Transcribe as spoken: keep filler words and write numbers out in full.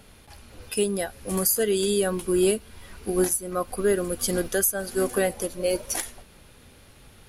Kenya: Umusore yiyambuye ubuzima kubera umukino udasanzwe wo kuri internet.